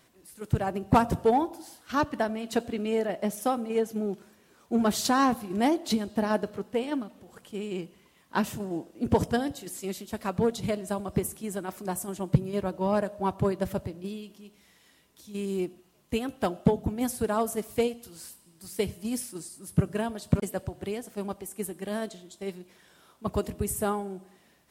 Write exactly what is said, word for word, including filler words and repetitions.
estruturada em quatro pontos. Rapidamente, a primeira é só mesmo uma chave, né, de entrada para o tema, porque acho importante, sim, a gente acabou de realizar uma pesquisa na Fundação João Pinheiro, agora, com o apoio da FAPEMIG, que tenta um pouco mensurar os efeitos dos serviços, dos programas de proteção da pobreza. Foi uma pesquisa grande, a gente teve uma contribuição